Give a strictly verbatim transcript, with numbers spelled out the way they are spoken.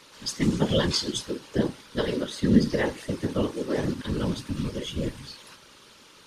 Estem parlant, sens dubte, de la inversió més gran feta pel govern en noves tecnologies.